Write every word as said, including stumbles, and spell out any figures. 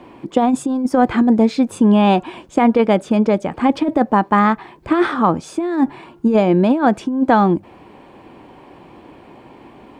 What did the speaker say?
专心做他们的事情。诶，像这个牵着脚踏车的爸爸，他好像也没有听懂